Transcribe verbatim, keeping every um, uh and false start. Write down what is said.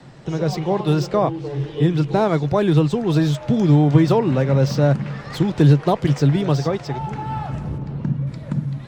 me ka siin korduses ka ilmselt näeme, kui palju seal suluseisust puudu võis olla, igatahes suhteliselt napilt seal viimase kaitsega.